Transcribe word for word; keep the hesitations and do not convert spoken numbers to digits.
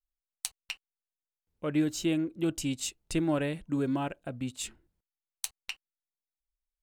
Odiechieng' jotich timore dwe mar abich.